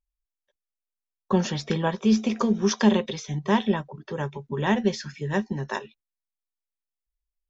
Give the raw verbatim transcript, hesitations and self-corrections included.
Con su estilo artístico busca representar la cultura popular de su ciudad natal.